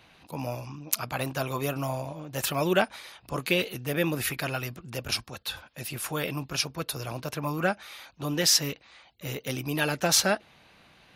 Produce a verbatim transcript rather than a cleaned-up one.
como aparenta el Gobierno de Extremadura, porque debe modificar la ley de presupuestos. Es decir, fue en un presupuesto de la Junta de Extremadura donde se eh, elimina la tasa